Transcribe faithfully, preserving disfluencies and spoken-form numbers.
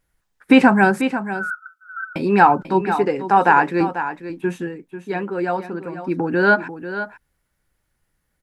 非常非常非常非常每一秒都必须得到达这个到达这个就是就是严格要求的这种地步。我觉得我觉得